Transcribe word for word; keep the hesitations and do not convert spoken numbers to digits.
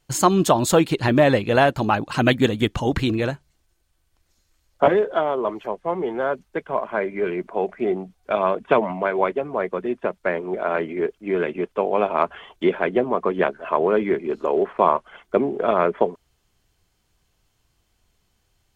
心臟衰竭係咩嚟嘅咧？同埋係咪越嚟越普遍嘅咧？喺誒臨床方面咧，的確係越嚟越普遍。誒、呃、就唔係話因為嗰啲疾病誒、呃、越越嚟越多啦嚇，而係因為個人口咧越嚟越老化。咁誒逢